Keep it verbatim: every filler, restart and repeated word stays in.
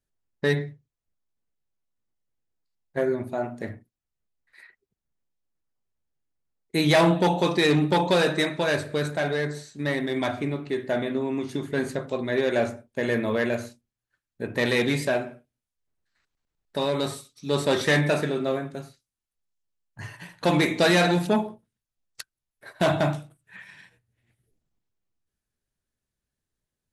Sí, Pedro Infante. Y ya un poco, de- un poco de tiempo después, tal vez me, me imagino que también hubo mucha influencia por medio de las telenovelas de Televisa, todos los, los ochentas y los noventas. Con Victoria Rufo.